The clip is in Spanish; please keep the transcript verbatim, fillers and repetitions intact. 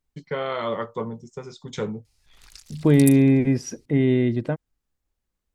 música actualmente estás escuchando? Pues eh, yo